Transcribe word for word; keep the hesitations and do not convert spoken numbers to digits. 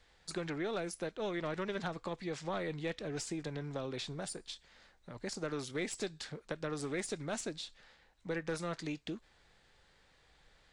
is going to realize that, oh, you know, I don't even have a copy of Y, and yet I received an invalidation message. Okay, so that was wasted. That that was a wasted message, but it does not lead to